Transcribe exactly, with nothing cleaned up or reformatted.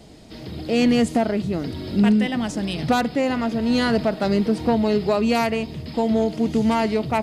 en esta región. Parte de la Amazonía. Parte de la Amazonía, departamentos como el Guaviare, como Putumayo,